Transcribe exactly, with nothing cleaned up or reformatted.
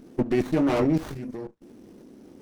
Deixa mais,